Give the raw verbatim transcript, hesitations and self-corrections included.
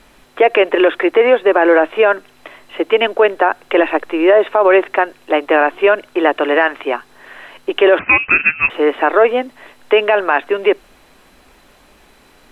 ya que entre los criterios de valoración se tiene en cuenta que las actividades favorezcan la integración y la tolerancia, y que los que se desarrollen tengan más de un diez